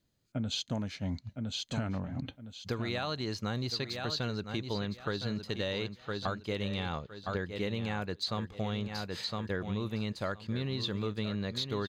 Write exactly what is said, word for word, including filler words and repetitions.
An astonishing, an astonishing turnaround. An astonishing. The reality is ninety-six percent of the people in prison today are getting out. They're getting out at some point. They're moving into our communities or moving in next door